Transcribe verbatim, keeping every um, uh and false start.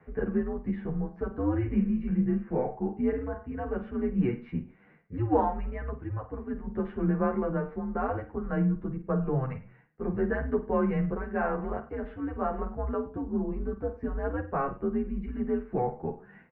Intervenuti i sommozzatori dei vigili del fuoco ieri mattina verso le dieci. Gli uomini hanno prima provveduto a sollevarla dal fondale con l'aiuto di palloni, provvedendo poi a imbragarla e a sollevarla con l'autogru in dotazione al reparto dei vigili del fuoco.